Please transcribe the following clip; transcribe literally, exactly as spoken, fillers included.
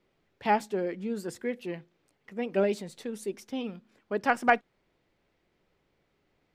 pastor used the scripture, I think Galatians two sixteen, where it talks about